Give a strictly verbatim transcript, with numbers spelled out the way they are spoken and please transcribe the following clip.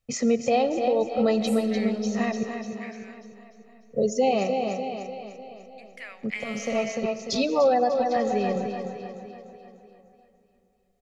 Isso me pega um pouco, mãe de mãe, sabe? Pois é. Então, será que você pediu ou ela tá fazendo?